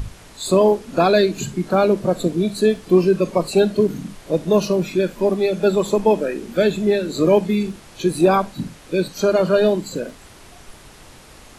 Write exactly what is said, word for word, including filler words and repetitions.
Są dalej w szpitalu pracownicy, którzy do pacjentów odnoszą się w formie bezosobowej. Weźmie, zrobi czy zjadł. To jest przerażające.